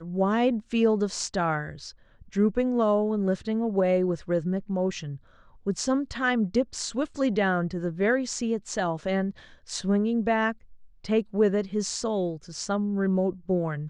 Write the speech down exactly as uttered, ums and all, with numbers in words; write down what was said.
wide field of stars, drooping low and lifting away with rhythmic motion, would sometime dip swiftly down to the very sea itself and, swinging back, take with it his soul to some remote bourne.